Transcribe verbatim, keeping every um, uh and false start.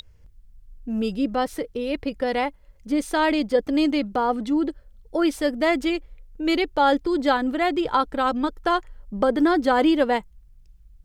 मिगी बस्स एह् फिकर ऐ जे साढ़े जतनें दे बावजूद होई सकदा ऐ जे मेरे पालतू जानवरै दी आक्रामकता बधना जारी र'वै।